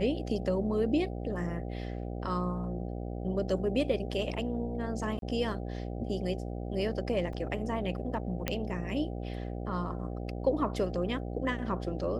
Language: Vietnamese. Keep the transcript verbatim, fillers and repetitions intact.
thì tớ mới biết là ờ, mà tớ mới biết đến cái anh ờ, giai kia. Thì người người yêu tớ kể là kiểu anh giai này cũng gặp một em gái ờ, cũng học trường tớ nhá, cũng đang học trường tớ